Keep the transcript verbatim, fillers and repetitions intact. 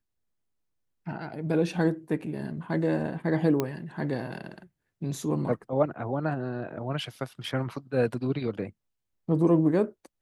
ع- بلاش حاجة تتاكل يعني، حاجة حاجة حلوة يعني، حاجة من السوبر طب ماركت. هو انا هو انا هو انا شفاف، مش انا المفروض ده, ده دوري ولا ايه؟ ده دورك بجد؟